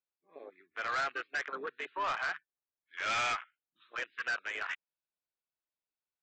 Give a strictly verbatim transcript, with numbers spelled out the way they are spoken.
Oh, you've been around this neck of the woods before, huh? Yeah. Coincidentally, I